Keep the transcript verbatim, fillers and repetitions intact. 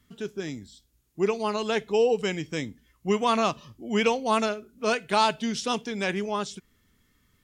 to things. We don't want to let go of anything. We want to. We don't want to let God do something that He wants to.